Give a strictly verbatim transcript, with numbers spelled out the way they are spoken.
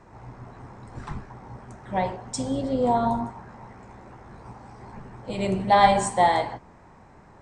criteria. It implies that